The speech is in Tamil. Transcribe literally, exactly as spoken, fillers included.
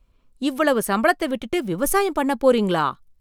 இவ்வளவு சம்பளத்த விட்டுட்டு விவசாயம் பண்ண போறீங்களா?